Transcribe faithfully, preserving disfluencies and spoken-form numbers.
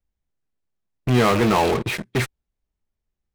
Ja, genau. Ich, ich